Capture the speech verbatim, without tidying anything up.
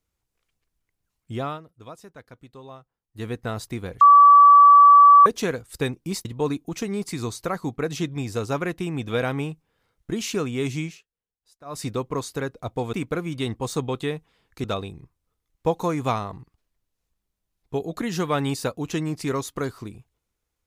Ján, dvadsiata kapitola, devätnásty verš. Večer v ten istý boli učeníci zo strachu pred Židmi za zavretými dverami, prišiel Ježiš, stal si doprostred a povedal prvý deň po sobote, keď dal im: Pokoj vám. Po ukrižovaní sa učeníci rozprchli.